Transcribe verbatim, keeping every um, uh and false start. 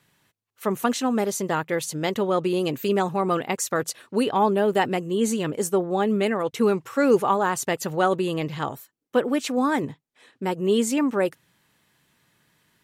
From functional medicine doctors to mental well-being and female hormone experts, we all know that magnesium is the one mineral to improve all aspects of well-being and health. But which one? Magnesium Breakthrough